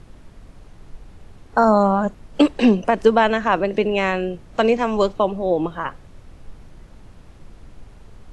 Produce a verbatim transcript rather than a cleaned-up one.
เอ่อปัจจุบันนะคะมันเป็นงานตอนนี้ทำ work from home อะค่ะ